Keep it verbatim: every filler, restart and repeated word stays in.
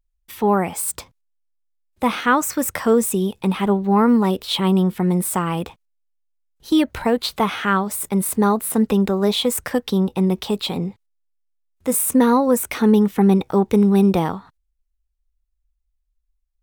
forest. The house was cozy and had a warm light shining from inside. He approached the house and smelled something delicious cooking in the kitchen. The smell was coming from an open window.